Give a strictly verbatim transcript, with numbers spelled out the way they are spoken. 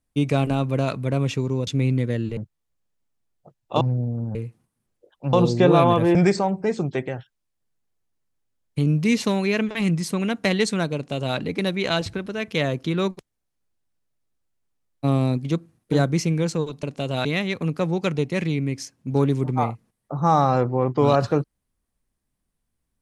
ये गाना बड़ा बड़ा मशहूर हुआ कुछ महीने पहले। हम्म, और वो उसके वो है अलावा मेरा। भी हिंदी सॉन्ग नहीं सुनते क्या? हिंदी सॉन्ग यार, मैं हिंदी सॉन्ग ना पहले सुना करता था, लेकिन अभी आजकल पता क्या है कि लोग अ, जो पंजाबी सिंगर्स होता था हैं, ये उनका वो कर देते हैं रीमिक्स बॉलीवुड हाँ में। हाँ, वो तो हाँ, आजकल